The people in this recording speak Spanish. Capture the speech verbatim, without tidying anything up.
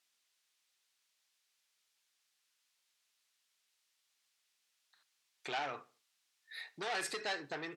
Claro. No, es que ta también